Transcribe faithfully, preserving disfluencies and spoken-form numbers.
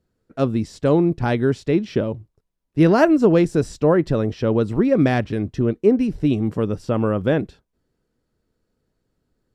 of the Stone Tiger stage show. The Aladdin's Oasis storytelling show was reimagined to an indie theme for the summer event.